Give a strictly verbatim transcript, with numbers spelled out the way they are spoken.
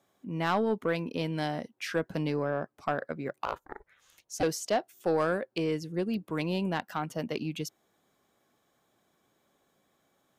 Now we'll bring in the Tripreneur part of your offer. So step four is really bringing that content that you just